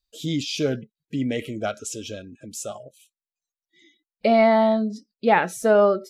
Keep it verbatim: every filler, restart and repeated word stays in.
he should be making that decision himself. And yeah, so